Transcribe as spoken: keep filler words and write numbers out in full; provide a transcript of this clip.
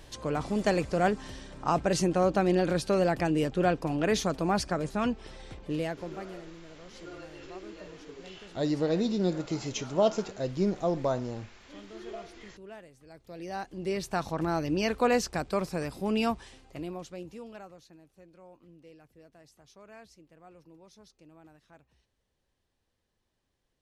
La Junta Electoral ha presentado también el resto de la candidatura al Congreso. A Tomás Cabezón le acompaña el número dos Elena del Bado y como suplentes... А Евровидение две тысячи двадцать один Албания. Son dos de los titulares de la actualidad de esta jornada de miércoles, catorce de junio. Tenemos veintiún grados en el centro de la ciudad a estas horas, intervalos nubosos que no van a dejar